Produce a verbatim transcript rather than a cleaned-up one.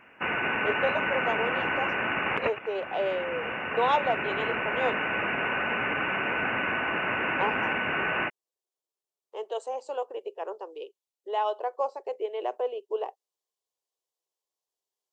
Es que los protagonistas este, eh, no hablan bien el español. Ajá. Entonces eso lo criticaron también. La otra cosa que tiene la película